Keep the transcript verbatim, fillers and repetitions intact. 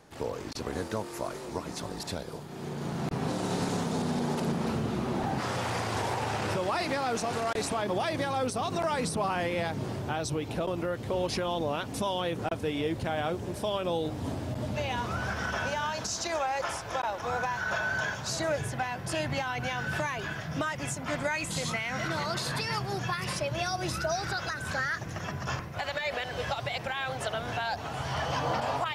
Boys are in a dogfight right on his tail. The wave yellows on the raceway, the wave yellows on the raceway as we come under a caution on lap five of the U K Open final. Here, behind Stewart, well, we're about, Stewart's about two behind Jan Frey. Might be some good racing now. No, Stewart will pass him, he always told up last lap. At the moment, we've got a bit of ground on him, but quite